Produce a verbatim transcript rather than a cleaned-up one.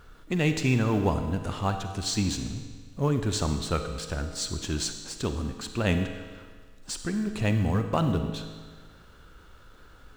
In eighteen oh one, at the height of the season, owing to some circumstance which is still unexplained, spring became more abundant.